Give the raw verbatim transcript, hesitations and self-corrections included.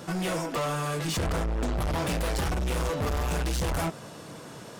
I'm your body shaker. I'ma make a jam your body shaker.